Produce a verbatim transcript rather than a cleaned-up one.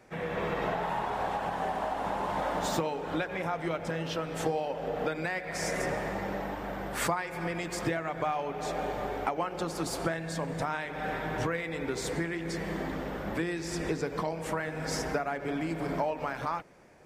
So let me have your attention for the next five minutes thereabout. I want us to spend some time praying in the Spirit. This is a conference that I believe with all my heart